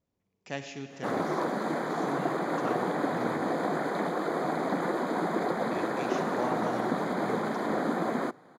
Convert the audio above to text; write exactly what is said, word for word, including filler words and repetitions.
Cashew Terrace.